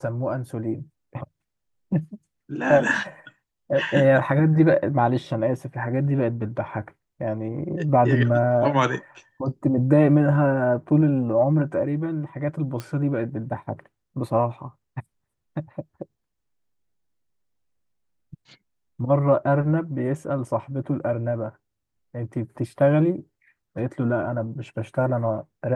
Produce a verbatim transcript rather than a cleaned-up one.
سموه انسولين. لا لا. هي الحاجات دي بقى، معلش انا اسف، الحاجات دي بقت بتضحك يعني بعد يا جدع ما حرام عليك. كنت متضايق منها طول العمر تقريبا، الحاجات البسيطة دي بقت بتضحكني بصراحة. مرة أرنب بيسأل صاحبته الأرنبة: أنت بتشتغلي؟ قالت له: لا، أنا مش بشتغل، أنا